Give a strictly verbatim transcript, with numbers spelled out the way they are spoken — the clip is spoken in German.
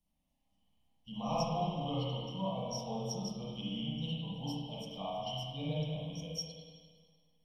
Die Maßung oder Struktur eines Holzes wird gelegentlich bewusst als grafisches Element eingesetzt.